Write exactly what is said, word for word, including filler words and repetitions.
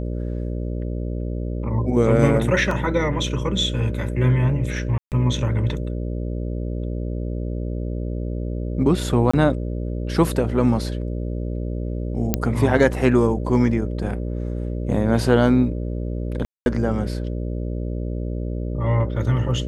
اه طب ما و بتفرجش على حاجة مصري خالص، آه، كأفلام يعني مفيش أفلام مصري عجبتك؟ بص، هو انا شفت افلام مصري وكان في اه. حاجات حلوه وكوميدي وبتاع. يعني مثلا بدلة مثلا. اه بتاع تامر حسني.